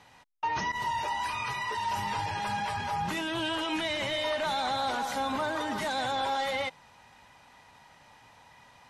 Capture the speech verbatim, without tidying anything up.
दिल मेरा संभल जाए।